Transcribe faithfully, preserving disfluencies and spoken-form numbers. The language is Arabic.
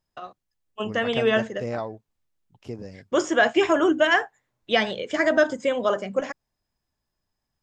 اه، منتمي ليه والمكان ده ويعرف يدافع عنه. بتاعه وكده يعني. بص بقى، في حلول بقى، يعني في حاجات بقى بتتفهم غلط، يعني كل